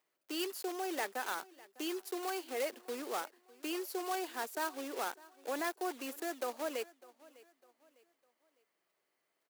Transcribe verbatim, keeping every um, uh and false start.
ᱛᱤᱱ ᱥᱚᱢᱚᱭ ᱞᱟᱜᱟᱜᱼᱟ, ᱛᱤᱱ ᱥᱚᱢᱚᱭ ᱦᱮᱲᱦᱮᱫ ᱦᱩᱭᱩᱜᱼᱟ, ᱛᱤᱱ ᱥᱚᱢᱚᱭ ᱦᱟᱥᱟ ᱦᱩᱭᱩᱜᱼᱟ, ᱚᱱᱟ ᱠᱚ ᱫᱤᱥᱟᱹ ᱫᱚᱦᱚ ᱞᱮᱠᱷᱟᱱ